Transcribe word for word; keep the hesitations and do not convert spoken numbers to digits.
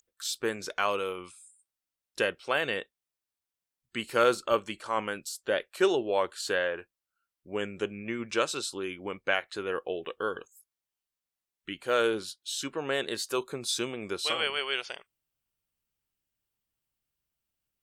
spins out of Dead Planet because of the comments that Kilowog said when the new Justice League went back to their old Earth. Because Superman is still consuming the sun. Wait, wait, wait, wait a second.